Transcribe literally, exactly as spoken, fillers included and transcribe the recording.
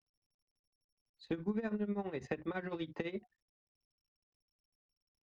Ce gouvernement et cette majorité